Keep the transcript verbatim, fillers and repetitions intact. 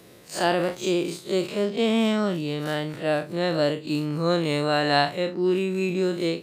सारे बच्चे इससे खेलते हैं और ये माइनक्राफ्ट में वर्किंग होने वाला है। पूरी वीडियो देख